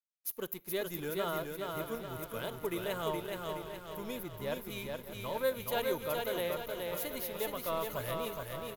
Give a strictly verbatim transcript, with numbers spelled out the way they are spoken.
प्रतिक्रिया दिल्यो ना हे पूण भुरकळ्यांत पडिल्लें हांव तुमी विद्यार्थी नवे विचार येवकारतले अशें दिशिल्लें म्हाका खऱ्यांनी